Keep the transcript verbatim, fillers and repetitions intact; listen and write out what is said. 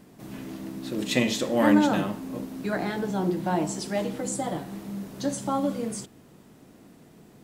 So we've changed to orange Hello. now. Oh. Your Amazon device is ready for setup. Just follow the instructions.